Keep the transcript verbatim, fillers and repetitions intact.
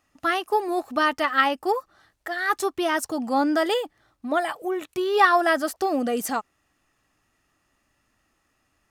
तपाईँको मुखबाट आएको काँचो प्याजको गन्धले मलाई उल्टी आउलाजस्तो हुँदैछ।